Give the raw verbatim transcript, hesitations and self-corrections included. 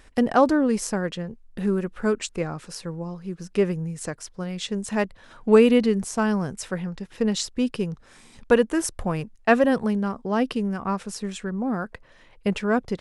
An elderly sergeant who had approached the officer while he was giving these explanations had waited in silence for him to finish speaking, but at this point, evidently not liking the officer's remark, interrupted